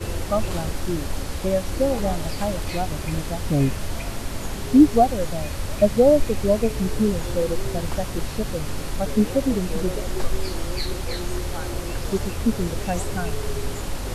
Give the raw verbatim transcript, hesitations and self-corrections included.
Buffalo Peak. They are still around the highest levels in the decade. These weather events, as well as the global container shortage that affected shipping, are contributing to this, which is keeping the price high.